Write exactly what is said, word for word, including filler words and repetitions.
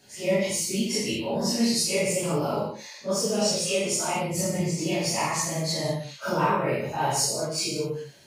Scared to speak to people. Most of us are scared to say hello. Most of us are scared to slide in somebody's D Ms to ask them to collaborate with us or to